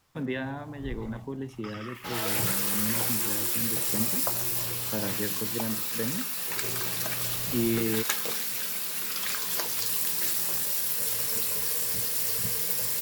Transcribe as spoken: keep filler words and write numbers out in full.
Un día me llegó una publicidad de que habían unas entregas en descuento para ciertos grandes premios y